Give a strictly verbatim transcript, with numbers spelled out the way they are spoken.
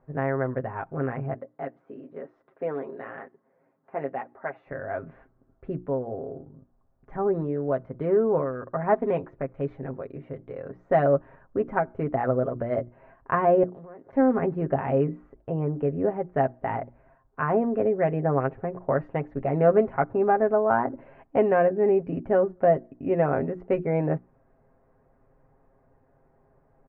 And I remember that when I had Epsi, just feeling that, kind of that pressure of people telling you what to do or, or having an expectation of what you should do. So we talked through that a little bit. I want to remind you guys and give you a heads up that I am getting ready to launch my course next week. I know I've been talking about it a lot and not as many details, but, you know, I'm just figuring this